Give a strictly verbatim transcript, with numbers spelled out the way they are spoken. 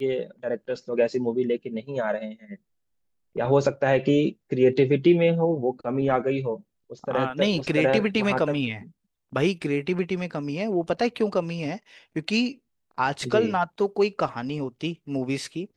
ये डायरेक्टर्स लोग ऐसी मूवी लेके नहीं आ रहे हैं, या हो सकता है कि क्रिएटिविटी में हो वो कमी आ गई हो, उस तरह हाँ तक नहीं, उस तरह क्रिएटिविटी में वहां तक। कमी है भाई, क्रिएटिविटी में कमी है। वो पता है क्यों कमी है? क्योंकि आजकल जी। ना तो कोई कहानी होती मूवीज की,